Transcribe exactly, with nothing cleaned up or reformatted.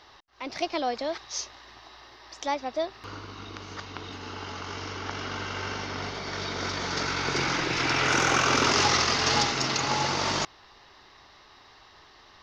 Ein Trecker, Leute. Bis gleich, warte.